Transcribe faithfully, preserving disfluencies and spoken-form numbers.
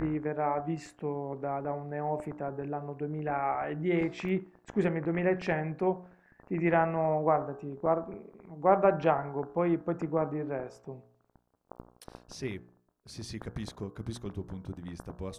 verrà visto da, da un neofita dell'anno duemiladieci, scusami, duemilacento, ti diranno guardati, guarda, guarda Django, poi, poi ti guardi il resto. Sì, sì, sì, capisco, capisco il tuo punto di vista, può,